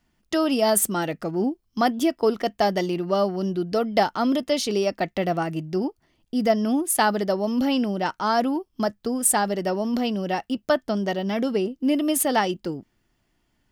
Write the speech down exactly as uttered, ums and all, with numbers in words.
Victoria ಸ್ಮಾರಕವು ಮಧ್ಯ ಕೋಲ್ಕತ್ತಾದಲ್ಲಿರುವ ಒಂದು ದೊಡ್ಡ ಅಮೃತಶಿಲೆಯ ಕಟ್ಟಡವಾಗಿದ್ದು, ಇದನ್ನು ಸಾವಿರದ ಒಂಬೈನೂರ ಆರು ಮತ್ತು ಸಾವಿರದ ಒಂಬೈನೂರ ಇಪ್ಪತ್ತೊಂದರ ನಡುವೆ ನಿರ್ಮಿಸಲಾಯಿತು.